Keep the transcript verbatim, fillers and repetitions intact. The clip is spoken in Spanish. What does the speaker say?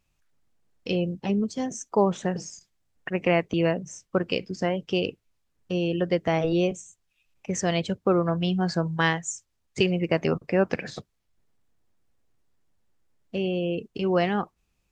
Eh, hay muchas cosas recreativas, porque tú sabes que eh, los detalles que son hechos por uno mismo son más significativos que otros. Eh, y bueno.